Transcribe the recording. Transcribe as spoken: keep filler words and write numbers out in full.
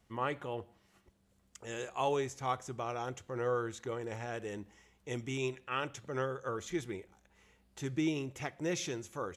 Michael uh, always talks about entrepreneurs going ahead and, and being entrepreneur, or excuse me, to being technicians first.